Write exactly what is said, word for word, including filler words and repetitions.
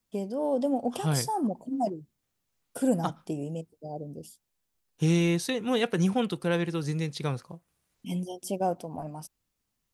けど、でもお客はい。さんもかなり来るなあ、っていうイメージがあるんです。へえ、それもうやっぱ日本と比べると全然違うんですか？全然違うと思います。